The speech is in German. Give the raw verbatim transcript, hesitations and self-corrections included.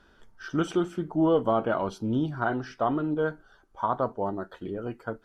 Schlüsselfigur war der aus Nieheim stammende Paderborner Kleriker